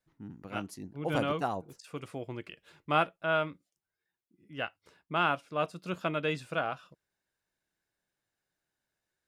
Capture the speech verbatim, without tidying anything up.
Hm, we gaan ja, het zien. Of hij betaalt. Het is voor de volgende keer. Maar, um, ja. Maar, laten we teruggaan naar deze vraag.